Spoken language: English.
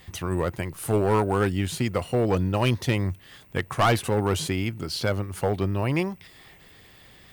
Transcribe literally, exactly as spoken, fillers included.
through, I think, four, where you see the whole anointing that Christ will receive, the sevenfold anointing.